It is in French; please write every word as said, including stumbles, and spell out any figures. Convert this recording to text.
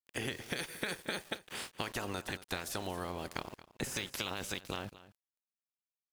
Regarde notre réputation, mon Rob, encore. C'est clair, c'est clair.